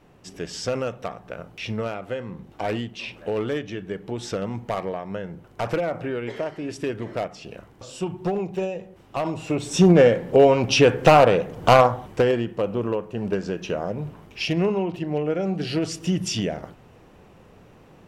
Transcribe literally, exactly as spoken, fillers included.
este sănătatea și noi avem aici o lege depusă în Parlament. A treia prioritate este educația. Sub puncte am susține o încetare a tăierii pădurilor timp de zece ani și, nu în ultimul rând, justiția.